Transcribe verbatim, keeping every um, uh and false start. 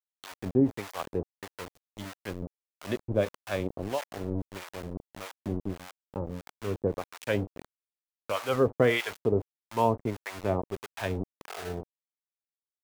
to do things like this because you can manipulate pain a lot more than most movies um, military graphic changes. So I'm never afraid of sort of marking things out with the paint or